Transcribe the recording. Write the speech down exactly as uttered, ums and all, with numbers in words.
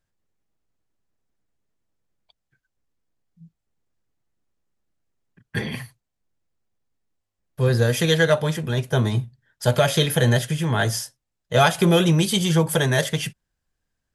Pois é, eu cheguei a jogar Point Blank também. Só que eu achei ele frenético demais. Eu acho que o meu limite de jogo frenético é tipo